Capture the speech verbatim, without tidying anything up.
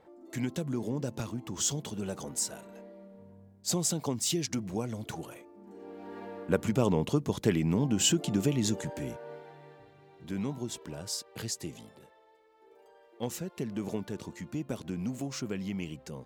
qu'une table ronde apparut au centre de la grande salle. cent cinquante sièges de bois l'entouraient. La plupart d'entre eux portaient les noms de ceux qui devaient les occuper. De nombreuses places restaient vides. En fait, elles devront être occupées par de nouveaux chevaliers méritants,